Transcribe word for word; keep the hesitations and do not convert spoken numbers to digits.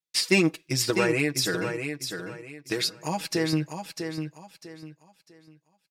think is the right answer, there's often, often, often, often